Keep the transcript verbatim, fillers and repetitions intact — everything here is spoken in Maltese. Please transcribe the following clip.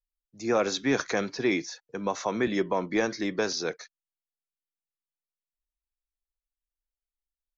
Djar sbieħ kemm trid, imma familji b'ambjent li jbeżżgħek.